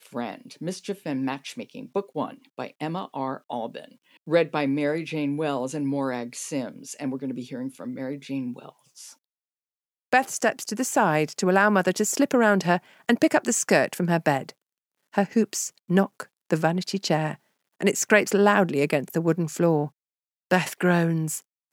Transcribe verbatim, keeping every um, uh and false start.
Friend, Mischief and Matchmaking, Book one by Emma R. Albin, read by Mary Jane Wells and Morag Sims, and we're going to be hearing from Mary Jane Wells. Beth steps to the side to allow Mother to slip around her and pick up the skirt from her bed. Her hoops knock the vanity chair, and it scrapes loudly against the wooden floor. Beth groans.